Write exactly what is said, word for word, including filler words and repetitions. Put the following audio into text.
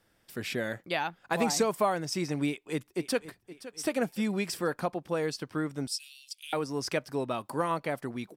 For sure. Yeah. I Why? think so far in the season, we it, it took it, it took it's taken a few weeks for a couple players to prove themselves. I was a little skeptical about Gronk after week